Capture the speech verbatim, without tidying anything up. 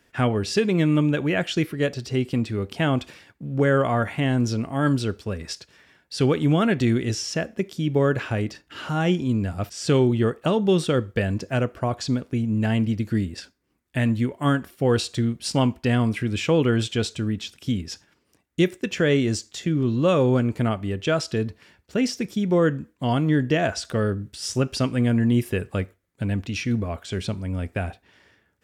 how we're sitting in them that we actually forget to take into account where our hands and arms are placed. So what you want to do is set the keyboard height high enough so your elbows are bent at approximately ninety degrees, and you aren't forced to slump down through the shoulders just to reach the keys. If the tray is too low and cannot be adjusted, place the keyboard on your desk or slip something underneath it, like an empty shoebox or something like that.